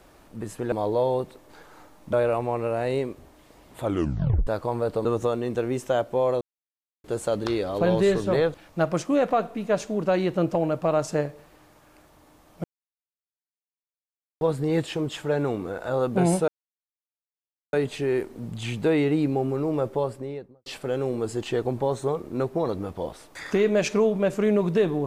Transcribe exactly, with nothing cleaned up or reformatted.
Bismillah Allahut, Bismillahirrahmanirrahim. Falem. Takon vetëm, do të thonë intervista e parë te Sadria, Allahu subhanehu. Na përshkruaj pak pika shkurta jetën tonë para se pas një jetë shumë të shfrenume, edhe besoj që çdo i ri më mënu me pas një jetë të shfrenume se që e kom pasun, nuk mundet me pas. Ti me shkru me fry nuk di burr.